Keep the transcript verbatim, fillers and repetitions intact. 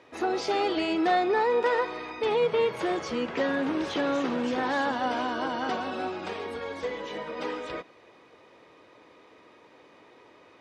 从心里暖暖的，你比自己更重要。